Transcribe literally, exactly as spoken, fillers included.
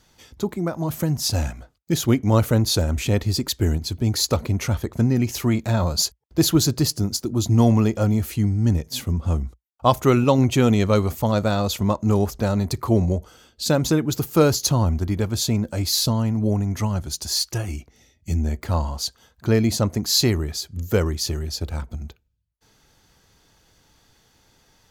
Talking about my friend Sam. This week my friend Sam shared his experience of being stuck in traffic for nearly three hours. This was a distance that was normally only a few minutes from home. After a long journey of over five hours from up north down into Cornwall, Sam said it was the first time that he'd ever seen a sign warning drivers to stay in their cars. Clearly something serious, very serious had happened.